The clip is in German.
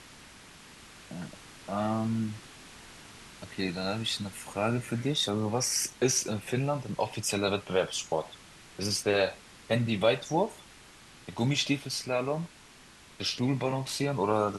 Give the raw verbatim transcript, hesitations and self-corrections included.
Ja, ähm, okay, dann habe ich eine Frage für dich. Also, was ist in Finnland ein offizieller Wettbewerbssport? Ist es der Handy-Weitwurf, der Gummistiefelslalom, das Stuhlbalancieren oder